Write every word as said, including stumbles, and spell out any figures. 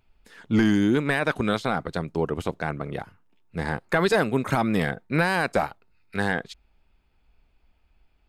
หรือแม้แต่คุณลักษณะประจำตัวหรือประสบการณ์บางอย่างนะฮะการวิจัยของคุณครัมเนี่ยน่าจะนะฮะ